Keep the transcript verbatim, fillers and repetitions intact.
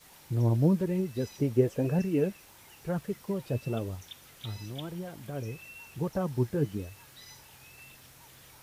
ᱱᱚᱣᱟ ᱢᱩᱫᱽᱨᱮ ᱡᱟᱹᱥᱛᱤ ᱜᱮ ᱥᱟᱸᱜᱷᱟᱨᱤᱭᱟᱹ ᱴᱨᱟᱯᱷᱤᱠ ᱠᱚ ᱪᱟᱪᱞᱟᱣᱟ ᱟᱨ ᱱᱚᱣᱟ ᱨᱮᱭᱟᱜ ᱫᱟᱲᱮ ᱜᱚᱴᱟ ᱵᱩᱴᱟᱹ ᱜᱮᱭᱟ।